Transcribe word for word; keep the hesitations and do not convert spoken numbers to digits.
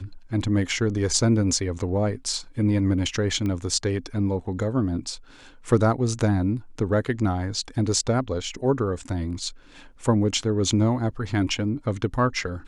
and to make sure the ascendancy of the whites in the administration of the state and local governments, for that was then the recognized and established order of things, from which there was no apprehension of departure.